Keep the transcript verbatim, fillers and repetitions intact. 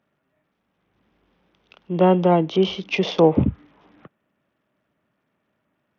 да да десять часов